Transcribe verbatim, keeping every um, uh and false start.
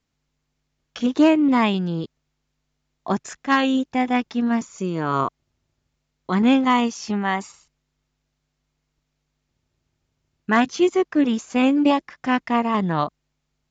期限内にお使いいただきますようお願いします。まちづくり戦略課からの